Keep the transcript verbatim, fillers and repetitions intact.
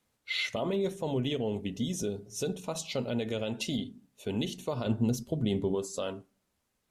Schwammige Formulierungen wie diese sind fast schon eine Garantie für nicht vorhandenes Problembewusstsein.